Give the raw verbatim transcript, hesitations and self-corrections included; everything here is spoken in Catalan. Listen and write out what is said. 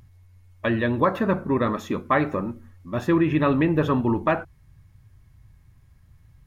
El llenguatge de programació Python va ser originalment desenvolupat